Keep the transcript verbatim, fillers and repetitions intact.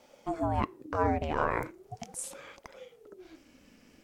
who we already are. It's